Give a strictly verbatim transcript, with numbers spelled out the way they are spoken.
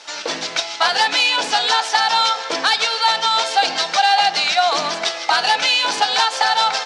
Padre mío San Lázaro, ayúdanos en nombre de Dios. Padre mío San Lázaro,